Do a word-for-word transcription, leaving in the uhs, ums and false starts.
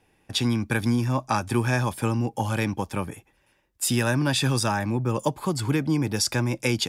natáčením prvního a druhého filmu o Harrym Potterovi. Cílem našeho zájmu byl obchod s hudebními deskami H